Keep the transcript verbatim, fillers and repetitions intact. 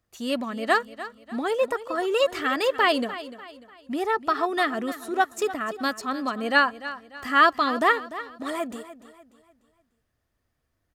थिए भनेर मैले त कहिल्यै थाहा नै पाइनँ। मेरा पाहुनाहरू सुरक्षित हातमा छन् भनेर थाहा पाउँदा मलाई धेरै खुसी लाग्यो।